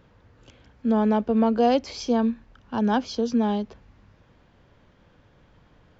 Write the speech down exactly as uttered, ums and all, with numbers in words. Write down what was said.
но она помогает всем она все знает